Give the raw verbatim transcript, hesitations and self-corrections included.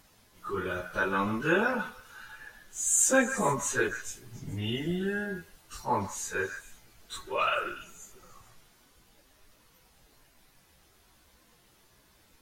Nicolas Talander, cinquante-sept mille trente-sept toises.